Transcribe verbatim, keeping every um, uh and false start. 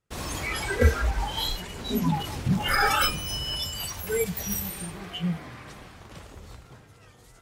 Red team double kill.